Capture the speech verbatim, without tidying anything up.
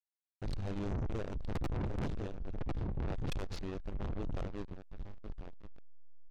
هیاهوی اتفاق افتاد و شخصیت من رو تغییر داد.